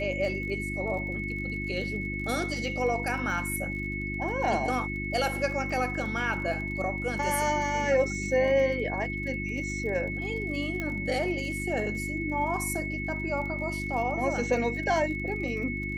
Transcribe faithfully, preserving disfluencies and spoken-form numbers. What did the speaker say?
é, eles colocam um tipo de queijo antes de colocar a massa. Ah. Então, ela fica com aquela camada crocante. Ah, assim, eu assim, sei. Ai, que delícia. Menina, delícia. Eu disse, nossa, que tapioca gostosa. Nossa, isso é novidade pra mim.